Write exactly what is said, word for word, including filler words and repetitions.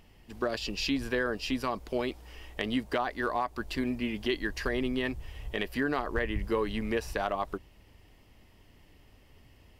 brush and she's there and she's on point and you've got your opportunity to get your training in, and if you're not ready to go, you miss that opportunity.